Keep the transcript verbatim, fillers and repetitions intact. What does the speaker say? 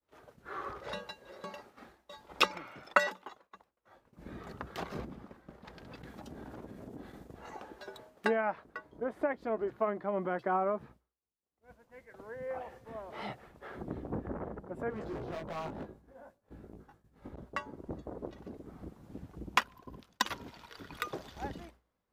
Yeah, this section will be fun coming back out of. We have to take it real slow. Let's have you just jump off.